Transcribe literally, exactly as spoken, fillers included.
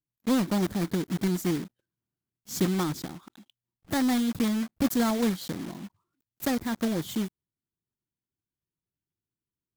林永刚的态度一定是先骂小孩。但那一天不知道为什么，在他跟我去